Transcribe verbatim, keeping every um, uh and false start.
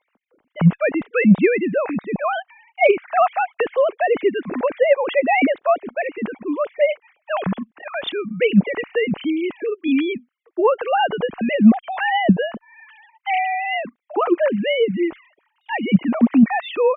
Depois expandiu e desapareceu. E as pessoas parecidas com você vão chegar em respostas parecidas com você. Então, eu acho bem interessante isso. E o outro lado dessa mesma moeda é quantas vezes a gente não se encaixou